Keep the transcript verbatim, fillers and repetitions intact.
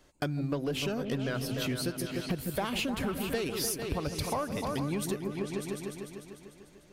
A militia in Massachusetts had fashioned her face upon a target and used it